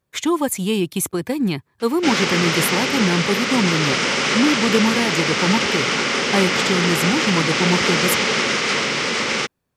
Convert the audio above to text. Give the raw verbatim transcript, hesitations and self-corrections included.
Якщо у вас є якісь питання, ви можете надіслати нам повідомлення. Ми будемо раді допомогти. А якщо не зможемо допомогти без